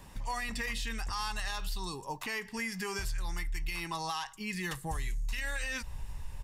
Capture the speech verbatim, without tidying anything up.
orientation on absolute. Okay, please do this. It'll make the game a lot easier for you. Here is